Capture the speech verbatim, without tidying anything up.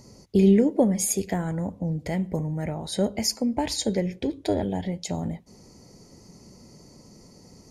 Il lupo messicano, un tempo numeroso, è scomparso del tutto dalla regione.